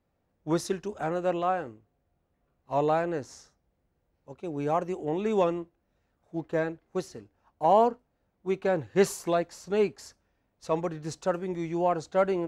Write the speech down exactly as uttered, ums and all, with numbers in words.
whistle to another lion or lioness. Okay, we are the only one who can whistle, or we can hiss like snakes. Somebody disturbing you, you are studying